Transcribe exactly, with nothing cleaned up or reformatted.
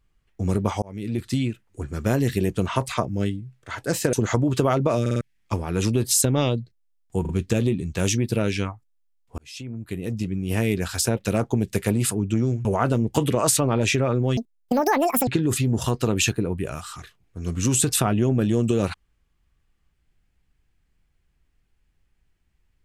ومربحه عم يقل كتير، والمبالغ اللي بتنحط حق مي رح تأثر على الحبوب تبع البقر أو على جودة السماد، وبالتالي الإنتاج بيتراجع، وهالشي ممكن يؤدي بالنهاية لخسارة تراكم التكاليف أو الديون أو عدم القدرة أصلا على شراء المي. الموضوع من الأصل كله فيه مخاطرة بشكل أو بآخر، إنه بيجوز تدفع اليوم مليون دولار